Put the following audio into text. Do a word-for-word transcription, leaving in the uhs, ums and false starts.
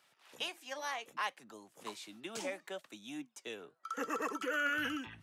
If you like, I could go fishing. New haircut for you, too. Okay.